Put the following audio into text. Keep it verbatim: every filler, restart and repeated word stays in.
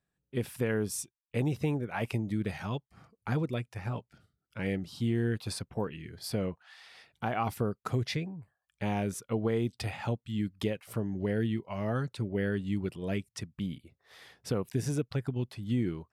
If there's anything that I can do to help, I would like to help. I am here to support you. So I offer coaching as a way to help you get from where you are to where you would like to be. So if this is applicable to you,